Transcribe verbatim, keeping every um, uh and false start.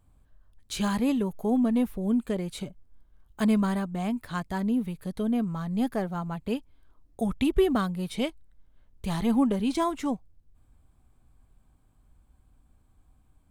જ્યારે લોકો મને ફોન કરે છે અને મારા બેંક ખાતાની વિગતોને માન્ય કરવા માટે ઓ. ટી. પી. માંગે છે ત્યારે હું ડરી જાઉં છું.